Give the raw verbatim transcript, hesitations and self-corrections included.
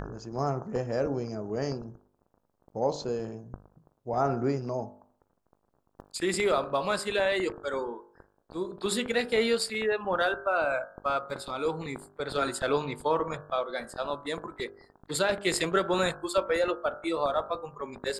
Le decimos a que es Erwin, a Rubén, José, Juan, Luis, no. Sí, sí, vamos a decirle a ellos, pero ¿tú, tú sí crees que ellos sí den moral para pa personalizar los uniformes, para organizarnos bien? Porque tú sabes que siempre ponen excusa para ir a los partidos ahora para comprometerse